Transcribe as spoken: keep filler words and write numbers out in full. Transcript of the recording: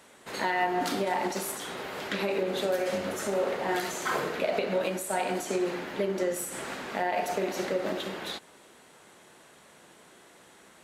Um, yeah, and just we hope you enjoy the talk and get a bit more insight into Linda's uh, experience of Goodwin Church.